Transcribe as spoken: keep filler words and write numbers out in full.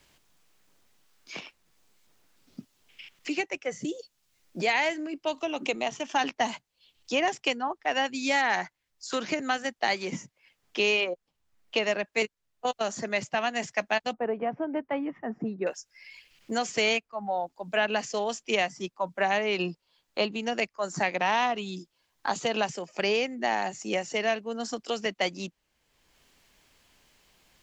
Fíjate que sí, ya es muy poco lo que me hace falta. Quieras que no, cada día surgen más detalles que, que de repente oh, se me estaban escapando, pero ya son detalles sencillos. No sé, como comprar las hostias y comprar el, el vino de consagrar y hacer las ofrendas y hacer algunos otros detallitos.